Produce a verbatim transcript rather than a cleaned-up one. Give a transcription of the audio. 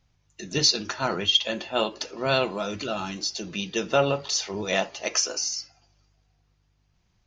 This encouraged and helped railroad lines to be developed throughout Texas.